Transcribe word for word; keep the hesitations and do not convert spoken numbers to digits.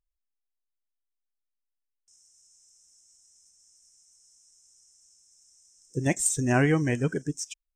The next scenario may look a bit strange.